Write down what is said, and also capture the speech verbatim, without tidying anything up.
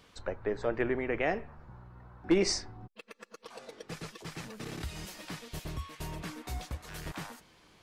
perspective. So until we meet again, peace.